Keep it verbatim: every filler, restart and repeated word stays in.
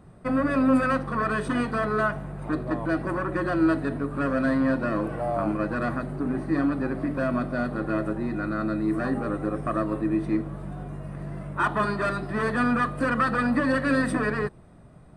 মুমিন মুমিনাত কবরে শহীদ আল্লাহ প্রত্যেকটা কবরকে জান্নাতের টুকরা বানাইয়া দাও। আমরা যারা হাত তুলেছি আমাদের পিতা মাতা দাদা দাদি নানা নানি ভাই ব্রাদার পাড়া প্রতিবেশী আপনজন প্রিয়জন রক্তের বাঁধন যে যেখানে শুয়ে